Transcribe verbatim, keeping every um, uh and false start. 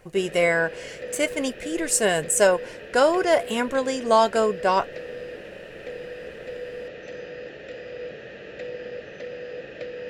will be there. Tiffany Peterson. So go to amberly lago dot com.